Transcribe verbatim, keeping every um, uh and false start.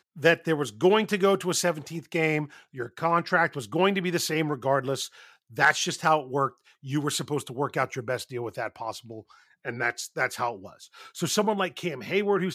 that there was going to go to a seventeenth game. Your contract was going to be the same regardless. That's just how it worked. You were supposed to work out your best deal with that possible. And that's, that's how it was. So someone like Cam Hayward, who